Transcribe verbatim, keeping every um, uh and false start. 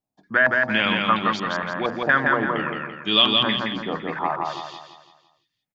Best known congressman was Sam Rayburn, the longtime Speaker of the House.